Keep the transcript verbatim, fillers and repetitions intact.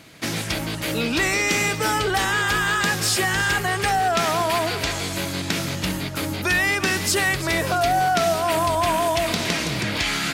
Leave the light shining on, baby, take me home.